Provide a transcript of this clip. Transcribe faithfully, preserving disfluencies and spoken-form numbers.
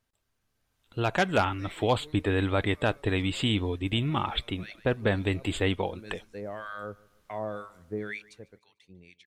La Kazan fu ospite del varietà televisivo di Dean Martin per ben ventisei volte.